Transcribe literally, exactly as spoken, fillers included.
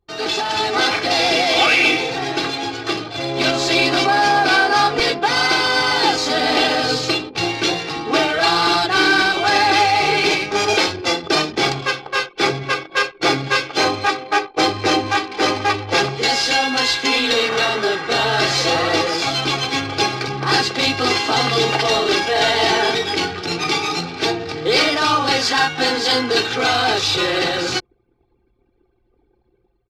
The time of day, you'll see the world on omnibuses. We're on our way. There's so much feeling on the buses as people fumble for the bell. It always happens in the crushes.